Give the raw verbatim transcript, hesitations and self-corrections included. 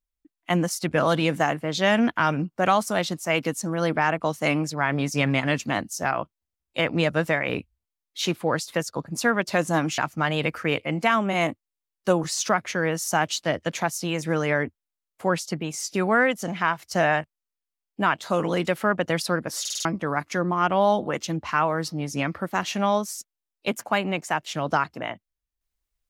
and the stability of that vision. Um, but also, I should say, did some really radical things around museum management. So it, we have a very, she forced fiscal conservatism, she got money to create endowment. The structure is such that the trustees really are forced to be stewards and have to not totally defer, but there's sort of a strong director model, which empowers museum professionals. It's quite an exceptional document.